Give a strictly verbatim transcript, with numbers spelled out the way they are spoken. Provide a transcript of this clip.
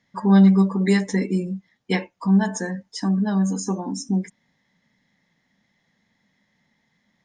Koło niego kobiety i, jak komety, ciągnęły za sobą smugi.